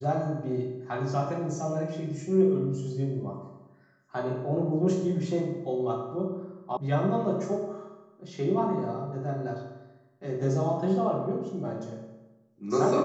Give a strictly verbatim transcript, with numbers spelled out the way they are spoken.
güzel bir, hani, zaten insanlar hep şeyi düşünür ya, ölümsüzlüğü bulmak. Hani, onu bulmuş gibi bir şey olmak bu. A bir yandan da çok şeyi var ya, ne derler, eee, dezavantajı da var biliyor musun bence? Sen ne Nasıl?